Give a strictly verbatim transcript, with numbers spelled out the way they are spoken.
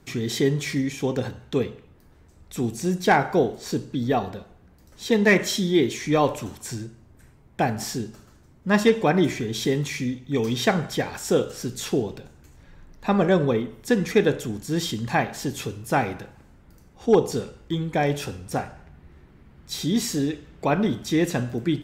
学先驱说得很对，组织架构是必要的，现代企业需要组织，但是那些管理学先驱有一项假设是错的，他们认为正确的组织形态是存在的，或者应该存在。其实管理阶层不必